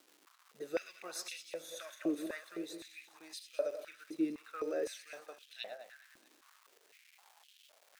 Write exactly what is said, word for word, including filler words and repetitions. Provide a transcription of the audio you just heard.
Developers can use software factories to increase productivity and incur less ramp-up time.